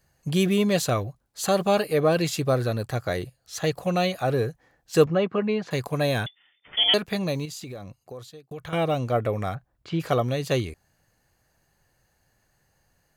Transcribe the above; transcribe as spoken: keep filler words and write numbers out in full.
गिबि मेचआव सार्भार एबा रिसीभार जानो थाखाय सायख'नाय आरो जोबनायफोरनि सायख'नाया फेजेर-फेंनायनि सिगां गरसे गथा रां गारदावना थि खालामनाय जायो।